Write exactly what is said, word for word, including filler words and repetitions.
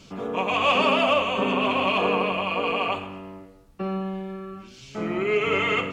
Ah, je